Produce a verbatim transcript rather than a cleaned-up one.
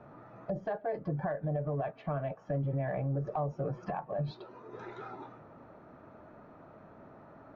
A separate Department of Electronics Engineering was also established.